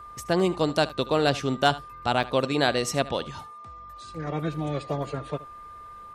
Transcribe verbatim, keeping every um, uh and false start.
están en contacto con la Xunta para coordinar ese apoyo. Sí, ahora mismo estamos en